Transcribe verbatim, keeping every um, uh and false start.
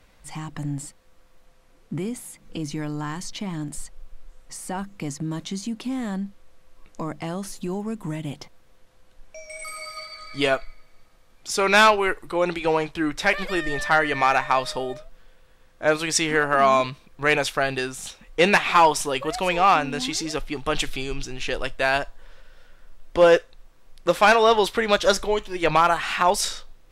happens. This is your last chance. Suck as much as you can, or else you'll regret it. Yep. So now we're going to be going through technically the entire Yamada household. As we can see here, her um Reina's friend is in the house, like, what's going on? Then she sees a few, bunch of fumes and shit like that. But the final level is pretty much us going through the Yamada house